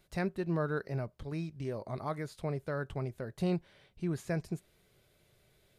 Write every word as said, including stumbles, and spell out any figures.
attempted murder in a plea deal. On August twenty-third, twenty thirteen, he was sentenced